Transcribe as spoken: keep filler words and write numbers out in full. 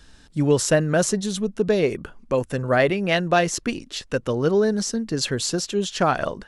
You will send messages with the babe, both in writing and by speech, that the little innocent is her sister's child,